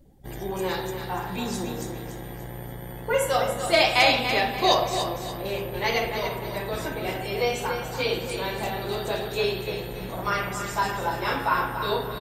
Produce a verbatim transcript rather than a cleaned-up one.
un uh, business. Questo se è il percorso, e non è il percorso che le aziende stanno facendo, se non è il prodotto al cliente, ormai questo salto l'abbiamo fatto,